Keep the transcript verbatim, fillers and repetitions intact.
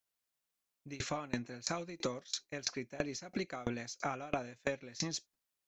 Difon entre els auditors els criteris aplicables a l'hora de fer les inspeccions